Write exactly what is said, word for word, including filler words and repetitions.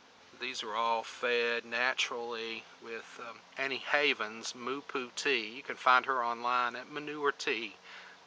These are all fed naturally with um, Annie Havens Moo Poo Tea. You can find her online at Manure Tea